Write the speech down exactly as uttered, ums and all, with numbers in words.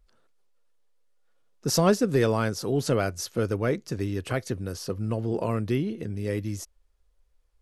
The size of the alliance also adds further weight to the attractiveness of novel R and D in the eighties.